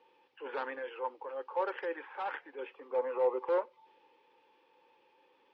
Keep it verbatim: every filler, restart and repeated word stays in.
رو زمین اجرا میکنه و کار خیلی سختی داشتیم در این رابطه.